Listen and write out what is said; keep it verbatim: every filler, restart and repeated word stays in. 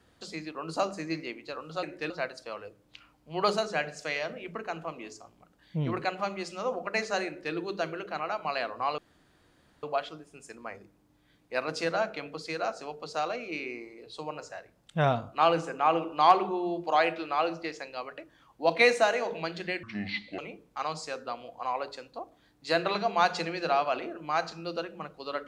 CG రెండు సార్లు సీజీలు చేయించారు, రెండు సార్లు తెలుగు సాటిస్ఫై అవ్వలేదు, మూడోసారి సాటిస్ఫై అయ్యాను. ఇప్పుడు కన్ఫర్మ్ చేస్తాను అనమాట. ఇప్పుడు కన్ఫర్మ్ చేసిన తర్వాత ఒకటేసారి తెలుగు, తమిళ, కన్నడ, మలయాళం నాలుగు భాషలు తీసిన సినిమా ఇది. ఎర్రచీర, కెంపు చీర, శివప్పసాల, ఈ సువర్ణ శారీ, నాలుగు నాలుగు నాలుగు ప్రాజెక్టులు నాలుగు చేశాం కాబట్టి ఒకేసారి ఒక మంచి డేట్ చూసుకొని అనౌన్స్ చేద్దాము అనే ఆలోచనతో, జనరల్గా మార్చి ఎనిమిది రావాలి, మార్చి ఎనిమిదో తారీఖు మనకు కుదరట్లేదు.